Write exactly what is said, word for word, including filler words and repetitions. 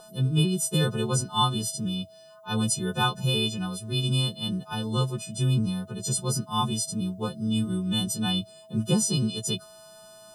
and maybe it's there, but it wasn't obvious to me. I went to your About page, and I was reading it, and I love what you're doing there, but it just wasn't obvious to me what Niru meant, and I am guessing it's a